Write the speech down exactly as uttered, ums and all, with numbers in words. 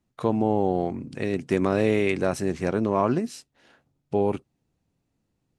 como el tema de las energías renovables,